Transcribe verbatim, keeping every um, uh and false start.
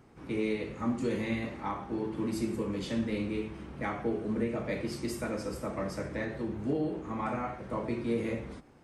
कि हम जो हैं आपको थोड़ी सी इंफॉर्मेशन देंगे कि आपको उम्रे का पैकेज किस तरह सस्ता पड़ सकता है। तो वो हमारा टॉपिक ये है